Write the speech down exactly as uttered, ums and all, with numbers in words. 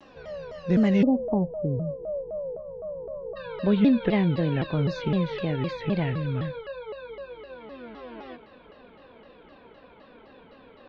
de manera fácil. Voy entrando en la conciencia de ser alma.